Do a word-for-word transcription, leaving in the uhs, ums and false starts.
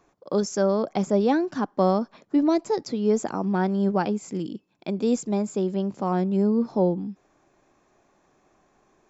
also as a young couple we wanted to use our money wisely and this meant saving for a new home